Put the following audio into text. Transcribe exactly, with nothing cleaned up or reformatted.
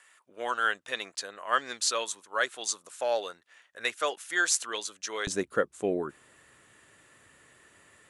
Warner and Pennington armed themselves with rifles of the fallen, and they felt fierce thrills of joy as they crept forward.